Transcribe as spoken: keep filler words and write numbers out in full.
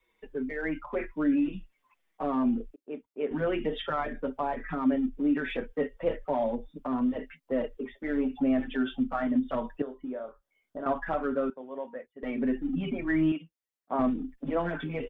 It's a very quick read. Um, it, it really describes the five common leadership pit, pitfalls um, that, that experienced managers can find themselves guilty of. And I'll cover those a little bit today, but it's an easy read. Um, you don't have to be a